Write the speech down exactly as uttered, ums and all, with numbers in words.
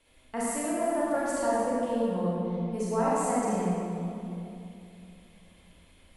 As soon as the first husband came home, his wife said to him,